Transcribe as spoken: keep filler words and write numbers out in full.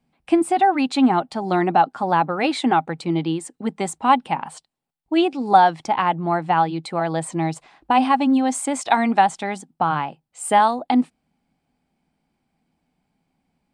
consider reaching out to learn about collaboration opportunities with this podcast. We'd love to add more value to our listeners by having you assist our investors buy, sell, and